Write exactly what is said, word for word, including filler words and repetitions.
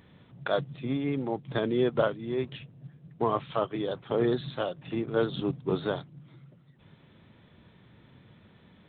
قطعی مبتنی بر یک موفقیت‌های سطحی و زودگذر.